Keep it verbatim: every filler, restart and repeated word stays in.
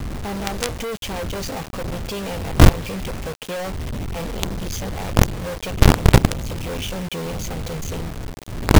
Another two charges of committing and attempting to procure an indecent act were taken into consideration during sentencing.